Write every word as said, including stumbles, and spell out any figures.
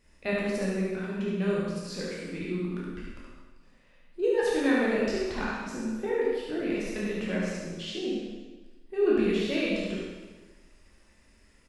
After sending a hundred gnomes to search for the Oogaboo people. You must remember that Tik-Tok is a very curious and interesting machine. It would be a shame to do